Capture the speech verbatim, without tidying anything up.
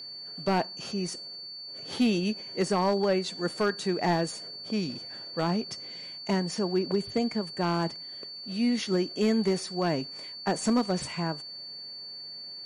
but he's he is always referred to as he, right? And so we, we think of God usually in this way. Uh, some of us have